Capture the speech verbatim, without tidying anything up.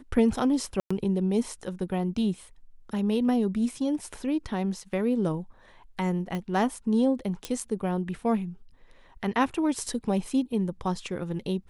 Prince on his throne in the midst of the grandees. I made my obeisance three times very low, and at last kneeled and kissed the ground before him, and afterwards took my seat in the posture of an ape